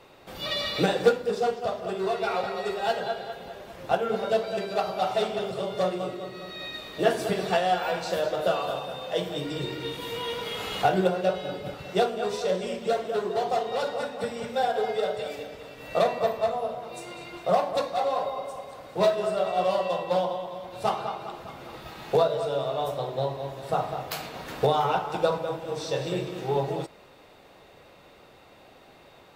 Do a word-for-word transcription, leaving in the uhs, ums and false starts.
ما قدرتش انطق من الوجع ومن الالم. قالوا له هدفلك راح ضحيه غدارين، ناس في الحياه عايشه ما تعرف اي دين. قالوا له هدفلك يملو الشهيد يملو البطل رجل بايمان ويقين. ربك اراد ربك اراد واذا اراد الله فعل واذا اراد الله فعل. وقعدت جنب الشهيد وهو